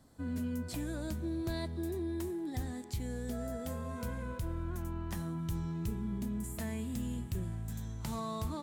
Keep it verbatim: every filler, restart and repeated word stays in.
Trước mắt là trời tòng say họ